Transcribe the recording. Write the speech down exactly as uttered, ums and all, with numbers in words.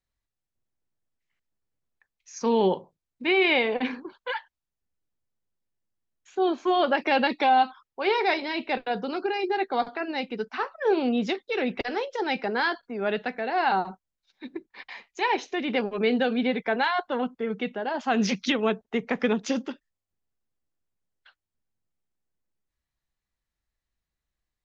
そう。で、そうそう。だから、だから、親がいないからどのくらいになるかわかんないけど、多分にじゅっキロいかないんじゃないかなって言われたから、じゃあ一人でも面倒見れるかなと思って受けたらさんじゅっキロまででっかくなっちゃった。